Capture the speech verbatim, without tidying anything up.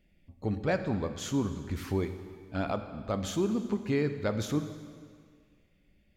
completo absurdo que foi. Absurdo porque, absurdo